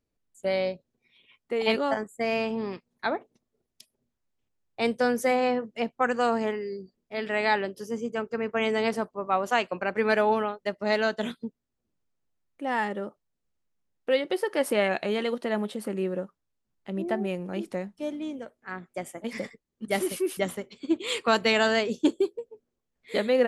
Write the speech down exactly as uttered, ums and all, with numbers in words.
Sí. Te digo, Entonces, mm, a ver, entonces es por dos el, el regalo. Entonces, si tengo que me ir poniendo en eso, pues vamos a comprar primero uno, después el otro. claro. Pero yo pienso que sí, a ella le gustaría mucho ese libro. A mí Mm, también, ¿oíste? qué lindo. Ah, ya sé, ¿Oíste? ya sé, ya sé. Cuando te gradué. Ya me